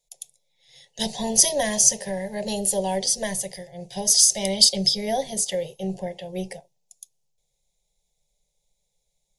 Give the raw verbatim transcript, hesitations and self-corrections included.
The Ponce Massacre remains the largest massacre in post-Spanish imperial history in Puerto Rico.